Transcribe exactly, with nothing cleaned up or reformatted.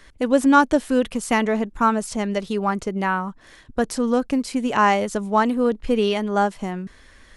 It was not the food Cassandra had promised him that he wanted now, but to look into the eyes of one who would pity and love him.